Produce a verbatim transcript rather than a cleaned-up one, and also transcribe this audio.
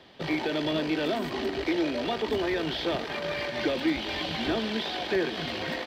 Kita ng mga nilalang, inyong matutunghayan sa Gabi ng Misteryo.